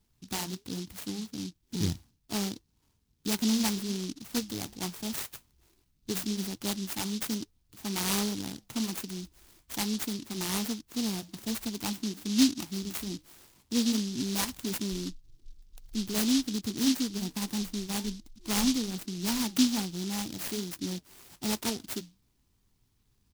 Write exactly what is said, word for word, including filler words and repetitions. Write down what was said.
dejligt inde på sofaen. Ja. Og jeg kan nogle gange blive frygte, at jeg bruger fast, hvis jeg gør den samme ting for meget, eller kommer til den samme ting for meget, så føler jeg, at jeg fast kan det gerne sådan forny mig hele tiden. Det er sådan en mærkelig sådan en blanding, fordi på den ene side vil jeg bare gerne sådan være lidt grounded, og sådan, jeg har de her venner, jeg ses med, og jeg går til